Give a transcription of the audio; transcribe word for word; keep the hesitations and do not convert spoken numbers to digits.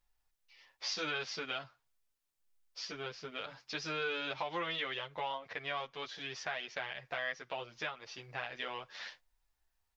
是的，是的，是的，是的，就是好不容易有阳光，肯定要多出去晒一晒，大概是抱着这样的心态就。